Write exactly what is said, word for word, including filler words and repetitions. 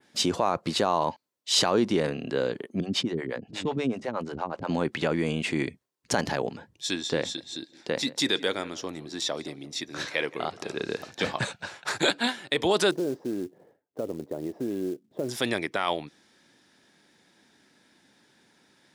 企划比较小一点的名气的人，嗯、说不定这样子的话，他们会比较愿意去站台我们。是是是是，对，记记得不要跟他们说你们是小一点名气的那个 category，啊、对对对就好了。哎、欸，不过这真的是不知道怎么讲，也是算是分享给大家我们。